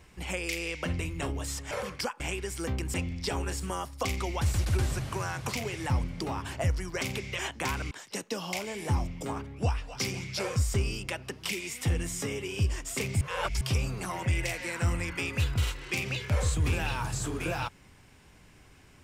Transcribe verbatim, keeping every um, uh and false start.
Hey, but they know us. We drop haters looking sick Jonas, motherfucker. I see girls a grind, crew it out toi. Every record that got them, that the whole loud one. What? G J C got the keys to the city. Six up king, homie, that can only be me. Be me. Surah, surah.